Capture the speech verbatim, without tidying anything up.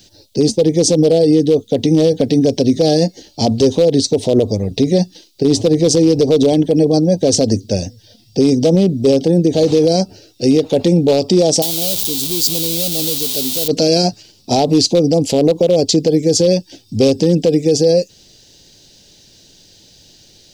तो इस तरीके से मेरा ये जो कटिंग है, कटिंग का तरीका है, आप देखो और इसको फॉलो करो, ठीक है। तो इस तरीके से ये देखो ज्वाइन करने के बाद में कैसा दिखता है, तो एकदम ही बेहतरीन दिखाई देगा। ये कटिंग बहुत ही आसान है, कुछ भी इसमें नहीं है। मैंने जो तरीका बताया आप इसको एकदम फॉलो करो अच्छी तरीके से, बेहतरीन तरीके से।